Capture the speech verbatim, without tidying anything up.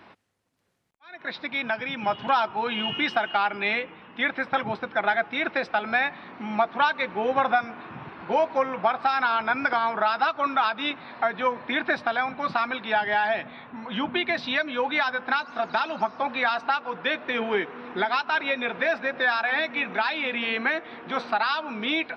कृष्ण की नगरी मथुरा को यूपी सरकार ने तीर्थ स्थल घोषित कर रखा है। तीर्थ स्थल में मथुरा के गोवर्धन, गोकुल, बरसाना, नंदगांव, राधाकुंड आदि जो तीर्थ स्थल हैं उनको शामिल किया गया है। यूपी के सीएम योगी आदित्यनाथ श्रद्धालु भक्तों की आस्था को देखते हुए लगातार ये निर्देश देते आ रहे हैं कि ड्राई एरिया में जो शराब, मीट